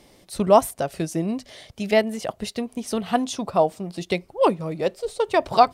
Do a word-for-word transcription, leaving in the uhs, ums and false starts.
zu lost dafür sind, die werden sich auch bestimmt nicht so einen Handschuh kaufen und sich denken, oh ja, jetzt ist das ja praktisch.